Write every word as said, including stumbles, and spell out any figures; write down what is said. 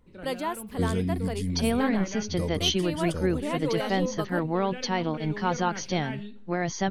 Taylor insisted that she would regroup for the defense of her world title in Kazakhstan, where a